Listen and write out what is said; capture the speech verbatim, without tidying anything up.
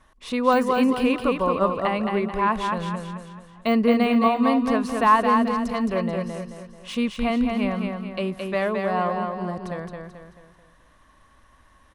She was incapable of angry passions, and in a moment of saddened tenderness, she penned him a farewell letter.